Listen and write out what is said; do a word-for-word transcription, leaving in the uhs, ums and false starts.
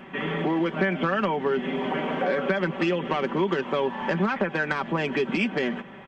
with ten turnovers, seven steals by the Cougars. So it's not that they're not playing good defense.